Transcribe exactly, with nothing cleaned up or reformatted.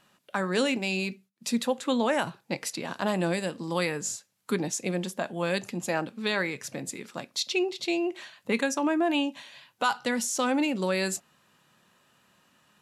I really need to talk to a lawyer next year. And I know that lawyers, goodness, even just that word can sound very expensive, like cha-ching, cha-ching, there goes all my money. But there are so many lawyers